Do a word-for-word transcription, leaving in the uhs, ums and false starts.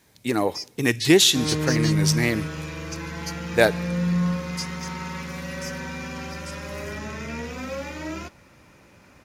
you know, in addition to praying in his name, that